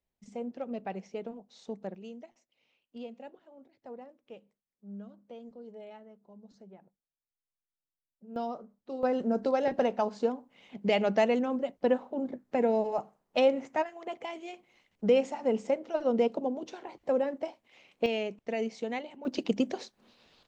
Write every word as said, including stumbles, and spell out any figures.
centro me parecieron súper lindas y entramos en un restaurante que no tengo idea de cómo se llama. No tuve, el- no tuve la precaución de anotar el nombre, pero, es un- pero él estaba en una calle de esas del centro donde hay como muchos restaurantes eh, tradicionales muy chiquititos